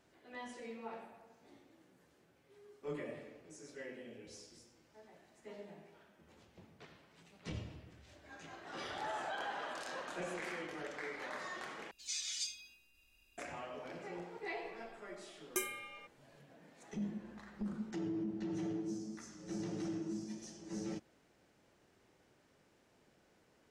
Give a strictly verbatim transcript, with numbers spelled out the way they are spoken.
The master you are. Okay, this is very dangerous. Just... Okay, stand back. That's the trademark for how it went. Okay, okay. I'm not quite sure.